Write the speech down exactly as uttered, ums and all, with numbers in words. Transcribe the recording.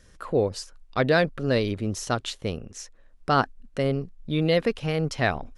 Of course, I don't believe in such things, but then you never can tell.